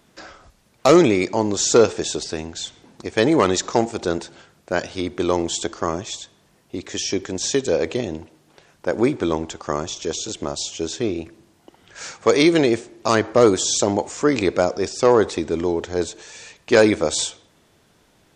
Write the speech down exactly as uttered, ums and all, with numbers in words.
only on the surface of things. If anyone is confident that he belongs to Christ, he should consider again that we belong to Christ just as much as he. For even if I boast somewhat freely about the authority the Lord has gave us